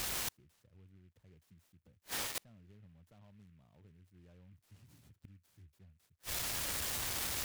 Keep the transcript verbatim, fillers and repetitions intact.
写起来，或是开个记事本，像有些什么账号密码，我可能就是要用记字这样子。